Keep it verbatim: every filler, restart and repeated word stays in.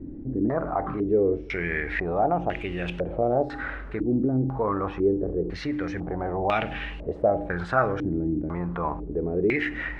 tener aquellos eh, ciudadanos, aquellas personas que cumplan con los siguientes requisitos. En primer lugar, estar censados en el Ayuntamiento de Madrid,